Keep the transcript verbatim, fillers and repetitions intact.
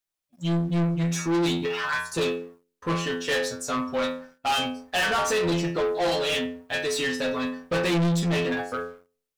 you, you, you truly you have to push your chips at some point. Um, and I'm not saying they should go all in at this year's deadline, but they need to make an effort.